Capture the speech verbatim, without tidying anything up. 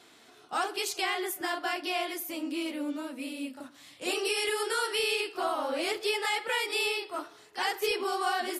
O kiškelis nabagėlis ingirių nuvyko, ingirių nuvyko ir tinai pranyko, kad jį buvo vis